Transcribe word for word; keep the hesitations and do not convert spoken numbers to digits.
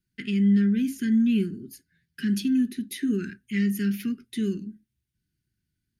and Nerissa News continue to tour as a folk duo.